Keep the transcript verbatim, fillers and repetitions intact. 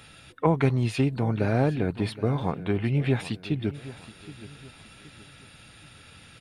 Organisé dans la halle des sports de l'université de